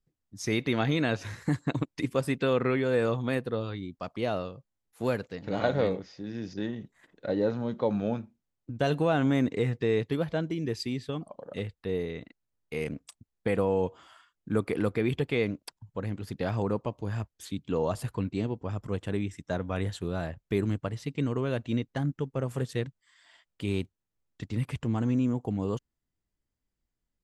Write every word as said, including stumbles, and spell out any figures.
Sí, ¿te imaginas? Un tipo así todo rubio de dos metros y papeado, fuerte. No, Claro, men. sí, sí, sí. Allá es muy común. Tal cual, men. Este, estoy bastante indeciso, Ahora, este, em, pero lo que, lo que he visto es que, por ejemplo, si te vas a Europa, pues a- si lo haces con tiempo, puedes aprovechar y visitar varias ciudades. Pero me parece que Noruega tiene tanto para ofrecer que te tienes que tomar mínimo como dos